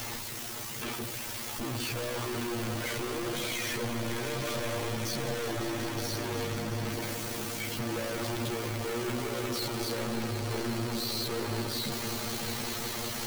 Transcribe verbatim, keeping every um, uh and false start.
Ich habe den Tod schon mehrfach zu Hause gesehen. Ich leitete Holger zu seinem Bundeszeugnis.